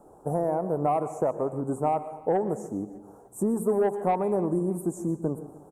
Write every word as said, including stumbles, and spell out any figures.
The hand, and not a shepherd, who does not own the sheep, sees the wolf coming and leaves the sheep in